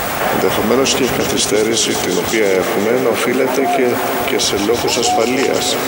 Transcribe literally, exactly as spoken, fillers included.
Ενδεχομένως και η καθυστέρηση την οποία έχουμε να οφείλεται και, και σε λόγους ασφαλείας.